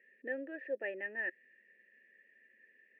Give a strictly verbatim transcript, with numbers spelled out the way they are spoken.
नों गोसो बायनाङा।